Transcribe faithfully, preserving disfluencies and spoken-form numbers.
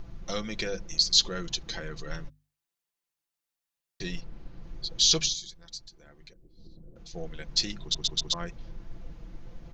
omega is the square root of k over m. T. So substituting that into there, we get the formula t equals I